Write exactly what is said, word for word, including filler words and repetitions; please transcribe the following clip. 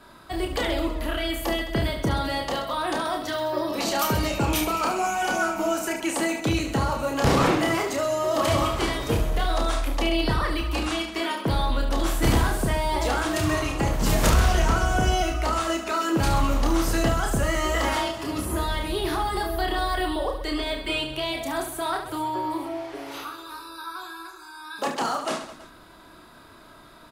बता